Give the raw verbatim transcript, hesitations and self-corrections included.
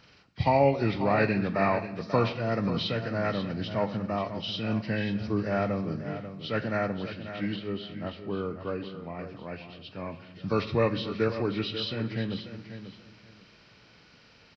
Paul is writing about the first Adam and the second Adam, and he's talking about how sin came through Adam, and the second Adam, which is Jesus, and that's where grace and life and righteousness come. In verse twelve, he says, therefore, just as sin came in